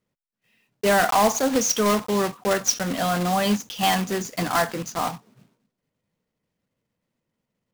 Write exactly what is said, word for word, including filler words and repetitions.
There are also historical reports from Illinois, Kansas, and Arkansas.